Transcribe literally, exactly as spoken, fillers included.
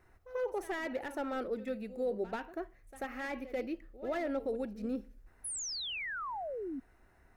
holko saabi asaman o jogi goobo bakka sahaaji kadi wayano ko wojji ni